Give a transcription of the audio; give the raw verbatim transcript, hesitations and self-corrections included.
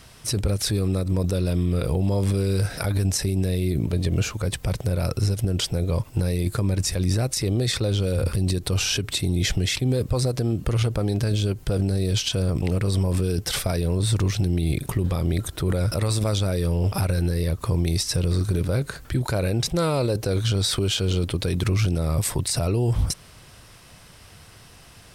Pracują nad modelem umowy agencyjnej. Będziemy szukać partnera zewnętrznego na jej komercjalizację. Myślę, że będzie to szybciej niż myślimy. Poza tym proszę pamiętać, że pewne jeszcze rozmowy trwają z różnymi klubami, które rozważają arenę jako miejsce rozgrywek. Piłka ręczna, ale także słyszę, że tutaj drużyna futsalu